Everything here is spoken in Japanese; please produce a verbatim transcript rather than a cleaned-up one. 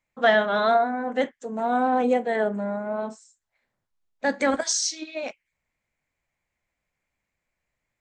そうだよな。ベッドな。嫌だよな。だって私、